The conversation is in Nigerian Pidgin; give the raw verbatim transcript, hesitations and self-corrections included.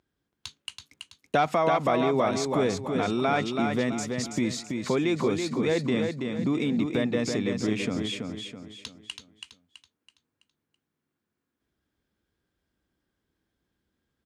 Tafawa Balewa Square na large event space for Lagos where dem do independence celebrations.